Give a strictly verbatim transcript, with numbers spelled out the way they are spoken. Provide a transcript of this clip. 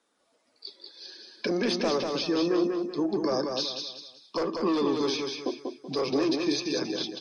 També estava especialment preocupats per l'educació dels nens cristians.